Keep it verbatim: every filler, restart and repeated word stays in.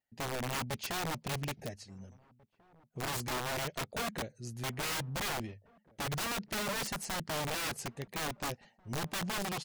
этого необычайно привлекательным. В разговоре Акулька сдвигает брови, когда вот переносится и появляется какая-то не по возрасту